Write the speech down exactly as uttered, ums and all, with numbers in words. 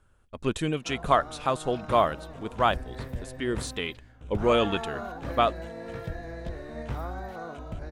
A platoon of Jaikark's household guards with rifles, a spear of state, a royal litter, about